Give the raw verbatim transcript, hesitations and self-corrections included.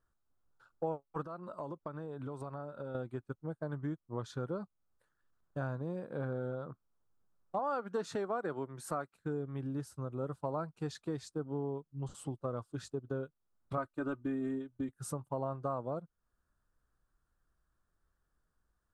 Oradan alıp hani Lozan'a e, getirtmek hani büyük bir başarı. Yani e, ama bir de şey var ya, bu misak milli sınırları falan, keşke işte bu Musul tarafı, işte bir de Trakya'da bir bir kısım falan daha var.